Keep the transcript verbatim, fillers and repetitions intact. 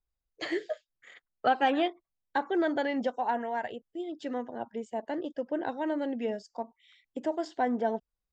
Makanya aku nontonin Joko Anwar itu yang cuma Pengabdi Setan itu pun aku nonton di bioskop. Itu aku sepanjang